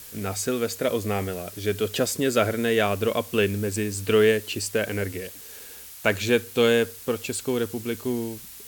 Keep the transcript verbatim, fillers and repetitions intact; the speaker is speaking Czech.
na Silvestra oznámila, že dočasně zahrne jádro a plyn mezi zdroje čisté energie. Takže to je pro Českou republiku